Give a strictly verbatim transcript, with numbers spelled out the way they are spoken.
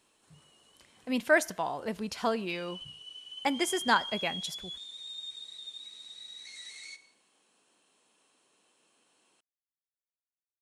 I mean, first of all, if we tell you, and this is not, again, just